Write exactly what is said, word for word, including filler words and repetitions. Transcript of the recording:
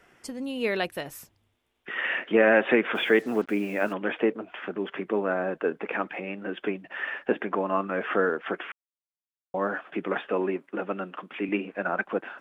to the new year like this? Yeah, I'd say frustrating would be an understatement for those people. Uh, the, the campaign has been has been going on now for, for more. People are still li- living in completely inadequate